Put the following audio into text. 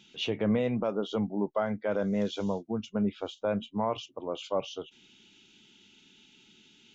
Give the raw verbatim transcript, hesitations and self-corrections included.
L'aixecament va desenvolupar encara més amb alguns manifestants morts per les forces.